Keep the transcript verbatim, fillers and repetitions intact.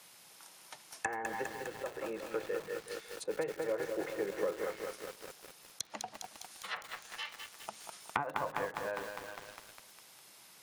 And this is the stuff that you need to put in. So basically, I'll just walk you through the program. At the top here it says